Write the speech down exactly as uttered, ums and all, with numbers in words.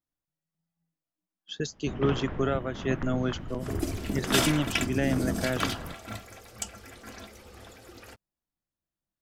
Wszystkich ludzi kurować jedną łyżką jest jedynie przywilejem lekarzy.